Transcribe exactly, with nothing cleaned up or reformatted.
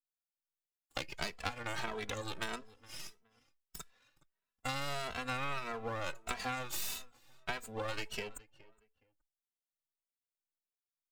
Like, I, I don't know how he does it, man. Uh, and I don't know what. I have, I have what, a kid?